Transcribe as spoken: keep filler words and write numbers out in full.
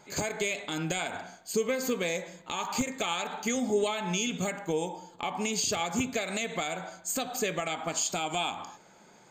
घर के अंदर सुबह सुबह आखिरकार क्यों हुआ नील भट्ट को अपनी शादी करने पर सबसे बड़ा पछतावा।